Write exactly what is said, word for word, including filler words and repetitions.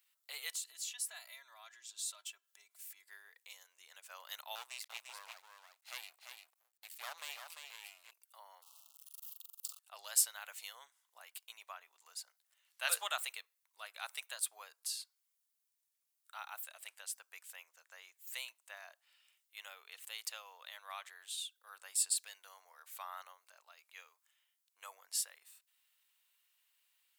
It's it's just that Aaron Rodgers is such a big figure in the N F L, and all these people are like, hey, hey, if y'all made a um a lesson out of him, like anybody would listen. That's but, what I think it like. I think that's what I I, th- I think that's the big thing, that they think that, you know, if they tell Aaron Rodgers or they suspend him or fine him, that like, yo, no one's safe.